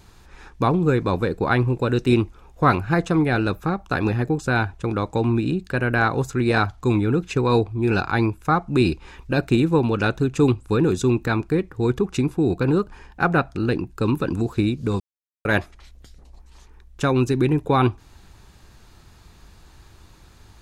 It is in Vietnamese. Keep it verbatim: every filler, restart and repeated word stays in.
Báo Người Bảo vệ của Anh hôm qua đưa tin, khoảng hai trăm nhà lập pháp tại mười hai quốc gia, trong đó có Mỹ, Canada, Australia cùng nhiều nước châu Âu như là Anh, Pháp, Bỉ đã ký vào một lá thư chung với nội dung cam kết hối thúc chính phủ các nước áp đặt lệnh cấm vận vũ khí đối với Israel. Trong diễn biến liên quan,